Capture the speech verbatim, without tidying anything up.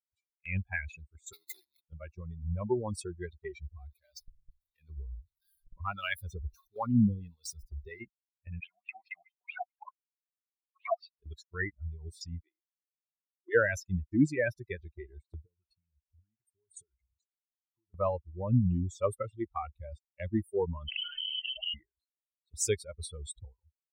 and passion for surgery than by joining the number one surgery education podcast in the world. Behind the Knife has over twenty million listens to date, and it looks great on the old C V. We are asking enthusiastic educators to build a team of three to four surgeons who develop one new subspecialty podcast every four months for years, so six episodes total.